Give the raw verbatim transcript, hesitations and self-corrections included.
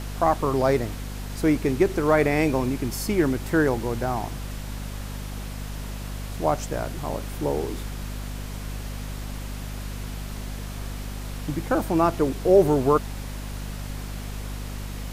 proper lighting so you can get the right angle and you can see your material go down. Let's watch that, how it flows. And be careful not to overwork